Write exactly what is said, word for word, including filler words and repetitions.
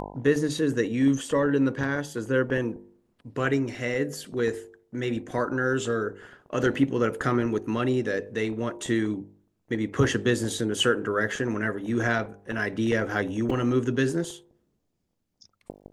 businesses that you've started in the past, has there been butting heads with maybe partners or other people that have come in with money that they want to maybe push a business in a certain direction whenever you have an idea of how you want to move the business?